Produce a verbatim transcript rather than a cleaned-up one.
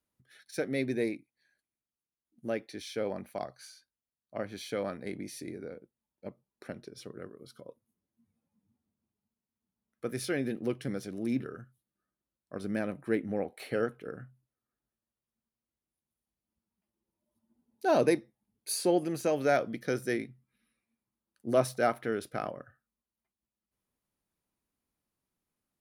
Except maybe they liked his show on Fox or his show on A B C, The Apprentice or whatever it was called. But they certainly didn't look to him as a leader or as a man of great moral character. No, they sold themselves out because they lust after his power.